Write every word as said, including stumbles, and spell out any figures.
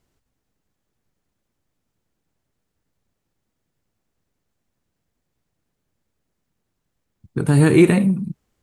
Tôi thấy hơi ít đấy.